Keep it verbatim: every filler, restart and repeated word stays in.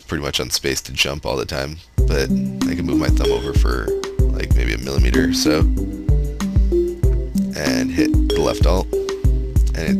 pretty much on space to jump all the time, but I can move my thumb over for like maybe a millimeter or so and hit the left alt, and